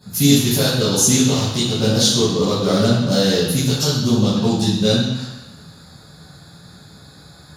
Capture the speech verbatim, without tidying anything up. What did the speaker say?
في التفات بسيطة حقيقة أشكر رب العالمين، في تقدم ملحوظ جدا